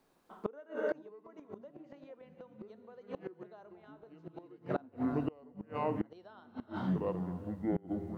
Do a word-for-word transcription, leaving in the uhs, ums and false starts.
பிறருக்கு எப்படி உதவி செய்ய வேண்டும் என்பதையும் மிக அருமையாக சொல்லியிருக்கிறார். அதைதான்